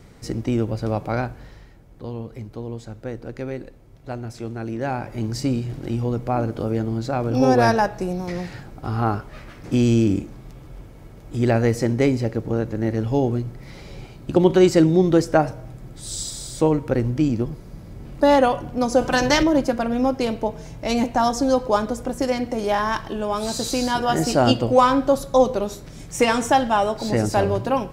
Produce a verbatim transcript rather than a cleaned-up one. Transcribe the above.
sentido se va a pagar todo, en todos los aspectos. Hay que ver la nacionalidad en sí, hijo de padre todavía no se sabe. El no joven, era latino, ¿no? Ajá. Y, y la descendencia que puede tener el joven. Y como te dice, el mundo está sorprendido. Pero nos sorprendemos, Richard, pero al mismo tiempo, en Estados Unidos, ¿cuántos presidentes ya lo han asesinado así? Exacto. Y cuántos otros se han salvado como se, se salvó Trump.